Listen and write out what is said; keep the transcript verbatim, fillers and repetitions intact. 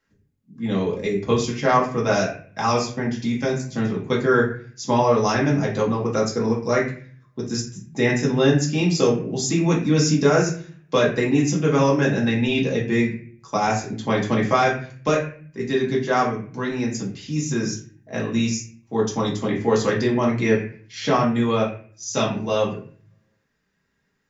you know, a poster child for that Alex Grinch defense in terms of quicker, smaller linemen. I don't know what that's going to look like with this D'Anton Lynn scheme. So we'll see what U S C does, but they need some development and they need a big class in twenty twenty-five. But they did a good job of bringing in some pieces at least for twenty twenty-four. So I did want to give Shaun Nua some love